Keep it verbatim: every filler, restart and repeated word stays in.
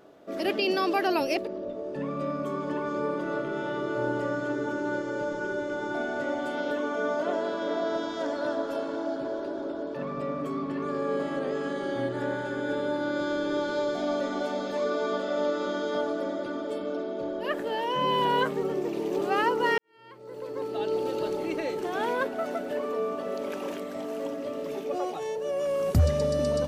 এটা তিন নম্বরটা লং এটা